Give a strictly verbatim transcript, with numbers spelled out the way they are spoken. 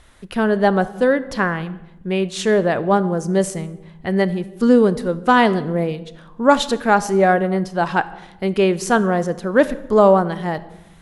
He counted them a third time, made sure that one was missing, and then he flew into a violent rage, rushed across the yard and into the hut, and gave Sunrise a terrific blow on the head.